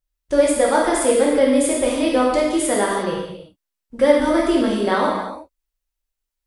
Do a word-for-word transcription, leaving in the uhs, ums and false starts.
तो इस दवा का सेवन करने से पहले डॉक्टर की सलाह लें। गर्भवती महिलाओं